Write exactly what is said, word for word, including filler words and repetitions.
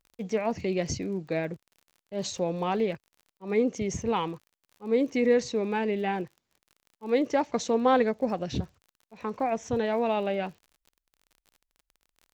ciddii codkaygaasi uu gaadho ee Soomaaliya ama intii Islaama ama intii reer Somaliland ama intii afka Soomaaliga ku hadasha waxaan ka codsanayaa walaalayaal